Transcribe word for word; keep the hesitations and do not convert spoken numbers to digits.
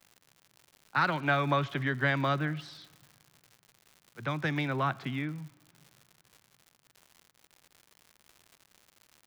I don't know most of your grandmothers, but don't they mean a lot to you?